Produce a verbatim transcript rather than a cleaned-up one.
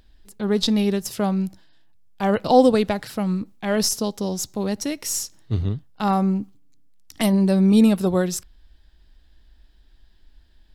It originated from all the way back from Aristotle's Poetics. Mm-hmm. Um, and the meaning of the word is